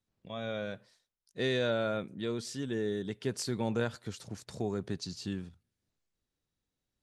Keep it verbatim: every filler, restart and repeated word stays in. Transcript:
Ouais, ouais. Et euh, il y a aussi les, les quêtes secondaires que je trouve trop répétitives.